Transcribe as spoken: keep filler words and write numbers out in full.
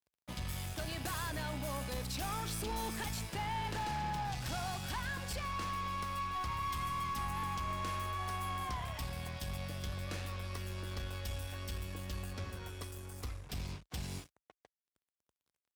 To nie banał, mogę wciąż słuchać tego. Kocham cię.